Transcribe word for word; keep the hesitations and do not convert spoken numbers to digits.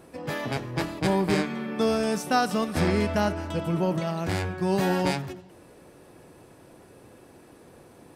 moviendo estas oncitas de polvo blanco.